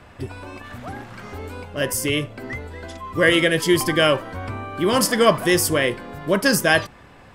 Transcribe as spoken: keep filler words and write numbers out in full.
Let's see. Where are you gonna choose to go? He wants to go up this way. What does that...